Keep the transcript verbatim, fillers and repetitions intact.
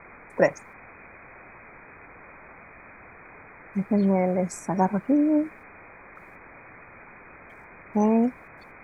Tres. Déjenme les agarro aquí. Okay.